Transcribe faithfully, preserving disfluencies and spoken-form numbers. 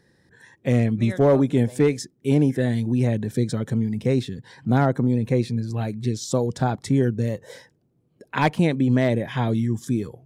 And before we can fix anything, we had to fix our communication. Now our communication is like just so top tier that I can't be mad at how you feel.